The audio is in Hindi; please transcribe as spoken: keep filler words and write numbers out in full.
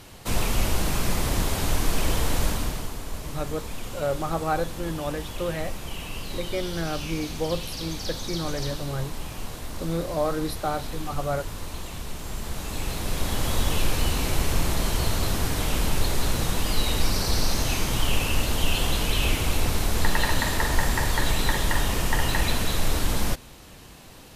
भागवत महाभारत में नॉलेज तो है, लेकिन अभी बहुत कच्ची नॉलेज है तुम्हारी, तुम्हें और विस्तार से महाभारत।